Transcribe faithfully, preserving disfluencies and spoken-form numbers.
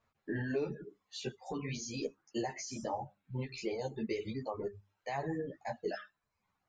Le se produisit l'accident nucléaire de Beryl dans le Tal Afella.